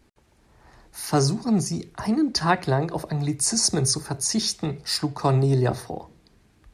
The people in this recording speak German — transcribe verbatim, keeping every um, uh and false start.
Versuchen Sie einen Tag lang auf Anglizismen zu verzichten, schlug Cornelia vor.